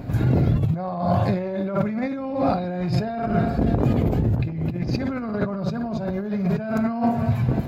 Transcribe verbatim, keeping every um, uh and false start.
No, eh, lo primero, agradecer que, que siempre nos reconocemos a nivel interno